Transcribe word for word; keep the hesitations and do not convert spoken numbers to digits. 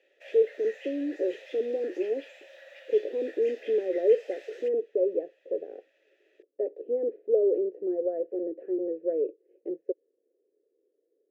for something or someone else to come into my life that can say yes to that, that can flow into my life when the time is right. And so